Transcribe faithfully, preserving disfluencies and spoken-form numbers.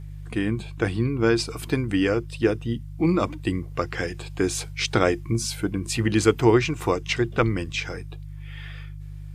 der Hinweis auf den Wert, ja die Unabdingbarkeit des Streitens für den zivilisatorischen Fortschritt der Menschheit.